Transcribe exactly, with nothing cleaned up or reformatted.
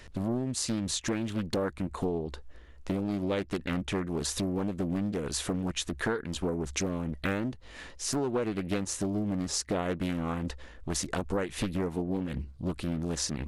The room seemed strangely dark and cold. The only light that entered was through one of the windows from which the curtains were withdrawn, and, silhouetted against the luminous sky beyond, was the upright figure of a woman, looking and listening.